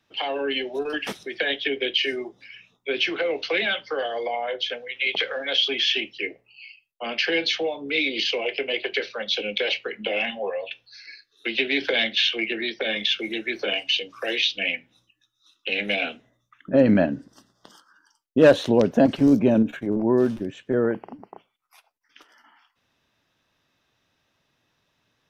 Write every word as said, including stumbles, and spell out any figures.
the power of your word. We thank you that you that you have a plan for our lives, and we need to earnestly seek you. Uh, transform me so I can make a difference in a desperate and dying world. We give you thanks. We give you thanks. We give you thanks. In Christ's name, amen. Amen. Yes, Lord, thank you again for your word, your spirit.